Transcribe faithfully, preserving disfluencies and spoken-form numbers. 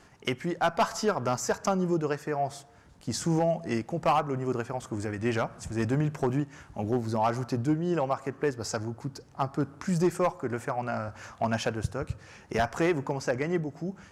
Et puis, à partir d'un certain niveau de référence, qui souvent est comparable au niveau de référence que vous avez déjà. Si vous avez deux mille produits, en gros, vous en rajoutez deux mille en marketplace, bah, ça vous coûte un peu plus d'effort que de le faire en, a, en achat de stock. Et après, vous commencez à gagner beaucoup.